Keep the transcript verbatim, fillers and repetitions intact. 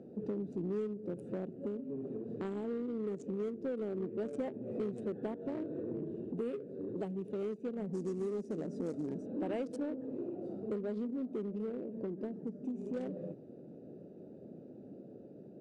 Sentimiento fuerte al nacimiento de la democracia en su etapa de las diferencias las dirimimos en las urnas. Para eso el vallismo entendió con toda justicia